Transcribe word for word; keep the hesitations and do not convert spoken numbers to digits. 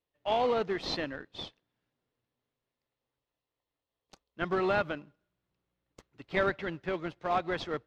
all other sinners. Number eleven, the character in Pilgrim's Progress are